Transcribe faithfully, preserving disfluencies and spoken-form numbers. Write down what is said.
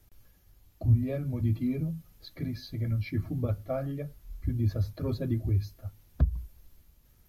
Guglielmo di Tiro scrisse che non ci fu battaglia più disastrosa di questa.